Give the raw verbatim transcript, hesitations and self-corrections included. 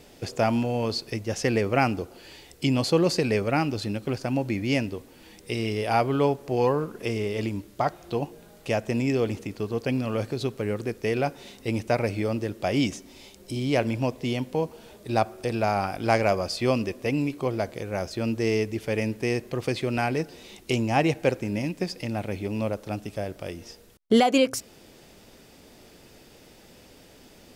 Estamos ya celebrando, y no solo celebrando, sino que lo estamos viviendo. Eh, hablo por eh, el impacto que ha tenido el Instituto Tecnológico Superior de Tela en esta región del país, y al mismo tiempo la, la, la graduación de técnicos, la graduación de diferentes profesionales en áreas pertinentes en la región noratlántica del país. La dirección